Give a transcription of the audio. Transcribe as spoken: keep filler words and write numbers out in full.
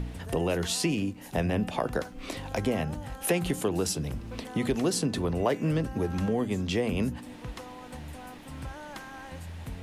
the letter C, and then Parker. Again, thank you for listening. You can listen to Enlightenment with Morgan Jane